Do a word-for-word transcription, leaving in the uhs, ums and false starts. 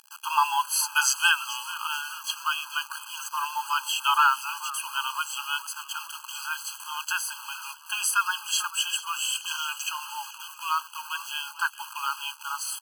to ma moc bezwzględną, ale trzeba jednak formułować dorazy i sugerować, żeby zaczęto korzystać z nowoczesnych metod. To jest ta najbliższa przyszłość, w ciągu kilku lat to będzie tak popularnie jak teraz.